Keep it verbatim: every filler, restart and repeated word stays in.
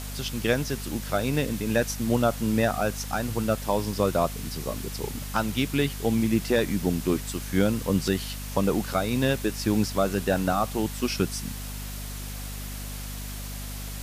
russischen Grenze zur Ukraine in den letzten Monaten mehr als hunderttausend Soldaten zusammengezogen. Angeblich, um Militärübungen durchzuführen und sich von der Ukraine bzw. der NATO zu schützen.